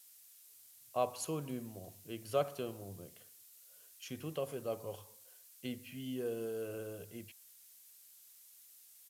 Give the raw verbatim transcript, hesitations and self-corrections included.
Absolument, exactement, mec. Je suis tout à fait d'accord. Et puis, euh, et puis